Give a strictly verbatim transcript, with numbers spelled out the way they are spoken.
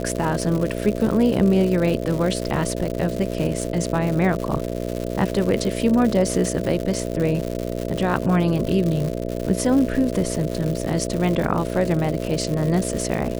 six thousand would frequently ameliorate the worst aspect of the case as by a miracle, after which a few more doses of Apis three, a drop morning and evening, would so improve the symptoms as to render all further medication unnecessary.